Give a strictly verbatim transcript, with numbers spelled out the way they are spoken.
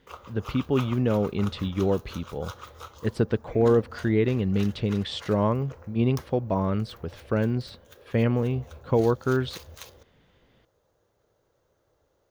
the people you know into your people. It's at the core of creating and maintaining strong, meaningful bonds with friends, family, coworkers,